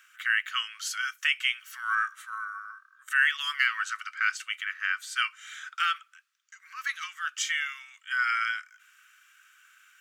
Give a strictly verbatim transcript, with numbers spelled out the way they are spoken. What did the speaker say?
Carrie Combs uh, thinking for for very long hours over the past week and a half. So, um, moving over to uh,